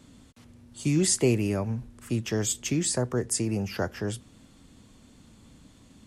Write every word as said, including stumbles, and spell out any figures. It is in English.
Hughes Stadium features two separate seating structures.